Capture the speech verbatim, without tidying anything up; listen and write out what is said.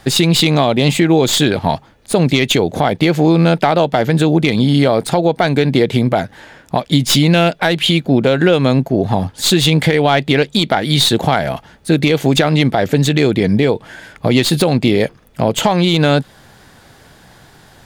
欣兴哦连续弱势哈、哦，重跌九块，跌幅呢达到百分之五点一哦，超过半根跌停板。哦，以及呢 I P 股的热门股哈，世芯 K Y 跌了一百一十块哦，这个跌幅将近百分之六点六，哦，也是重跌哦。创意呢